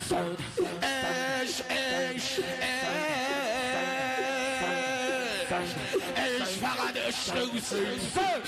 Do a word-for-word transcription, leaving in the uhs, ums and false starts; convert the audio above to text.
ايش ايش ايش فقط عشق وسيف